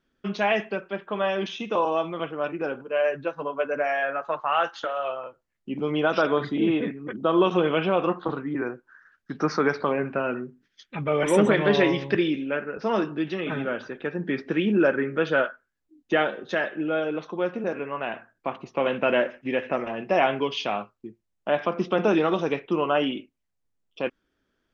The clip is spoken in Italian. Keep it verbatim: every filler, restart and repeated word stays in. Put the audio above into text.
concetto e per come è uscito a me faceva ridere pure già solo vedere la sua faccia illuminata così, non lo so, mi faceva troppo ridere, piuttosto che spaventarmi. Vabbè, Ma queste comunque invece il sono... thriller, sono due generi eh, diversi, perché ad esempio il thriller invece, ti ha- cioè l- lo scopo del thriller non è farti spaventare direttamente, è angosciarti, è farti spaventare di una cosa che tu non hai, cioè